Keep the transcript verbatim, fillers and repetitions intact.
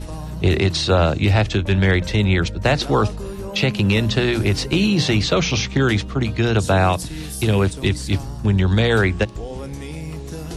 It, it's uh, you have to have been married ten years, but that's worth checking into. It's easy. Social Security is pretty good about, you know, if, if, if when you're married, that